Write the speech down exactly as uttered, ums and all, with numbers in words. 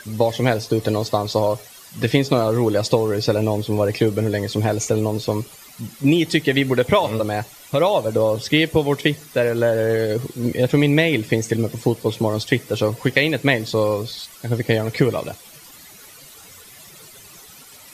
var som helst ute någonstans och har, det finns några roliga stories eller någon som var i klubben hur länge som helst eller någon som ni tycker vi borde prata mm. med, hör av er då, skriv på vår Twitter eller jag tror min mail finns till och med på Fotbollsmorgons Twitter, så skicka in ett mail så kanske vi kan göra något kul av det.